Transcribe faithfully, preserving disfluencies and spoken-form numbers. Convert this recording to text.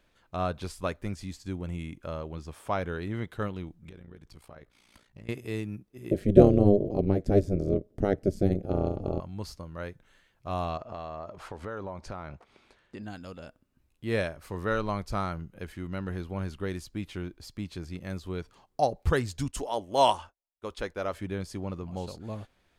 uh, just like things he used to do when he uh, was a fighter, even currently getting ready to fight. And, and if you don't know, uh, Mike Tyson is a practicing uh, uh, Muslim, right? Uh, uh, for a very long time. Did not know that. Yeah, for a very long time. If you remember his one of his greatest speeches, speeches, he ends with "All praise due to Allah." Go check that out if you didn't see one of the most